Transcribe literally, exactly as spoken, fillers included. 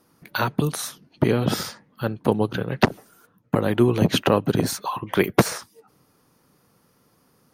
Apples, pears and pomegranate, but I do like strawberries or grapes.